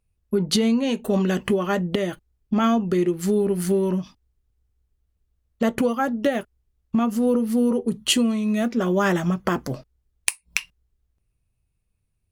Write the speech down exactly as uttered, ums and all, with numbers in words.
ojenge i kom latwok adek ma obedo buru buru. Latwok adek ma buru buru ocung i nget lawala ma papo.